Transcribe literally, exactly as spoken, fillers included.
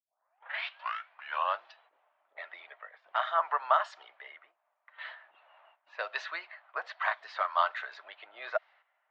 Beyond? And the universe. Aham Brahmasmi, baby. So this week, let's practice our mantras, and we can use